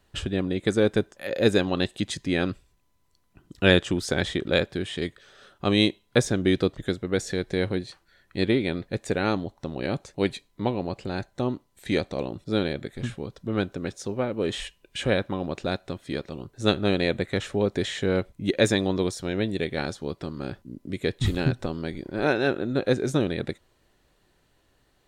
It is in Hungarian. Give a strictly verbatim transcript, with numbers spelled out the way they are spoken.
és hogy emlékezel, tehát ezen van egy kicsit ilyen elcsúszási lehetőség. Ami eszembe jutott, miközben beszéltél, hogy én régen egyszer álmodtam olyat, hogy magamat láttam fiatalon. Ez nagyon érdekes volt. Bementem egy szobába, és saját magamat láttam fiatalon. Ez na- nagyon érdekes volt, és uh, ezen gondolkoztam, hogy mennyire gáz voltam már, miket csináltam meg. Ez, ez nagyon érdekes.